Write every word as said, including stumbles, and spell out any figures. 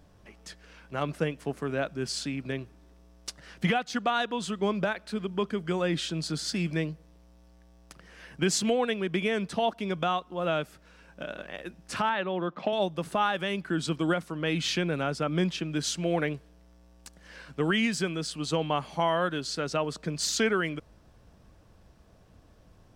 And I'm thankful for that this evening. If you got your Bibles, we're going back to the book of Galatians this evening. This morning we began talking about what I've uh, titled or called the five anchors of the Reformation. And as I mentioned this morning, the reason this was on my heart is as I was considering the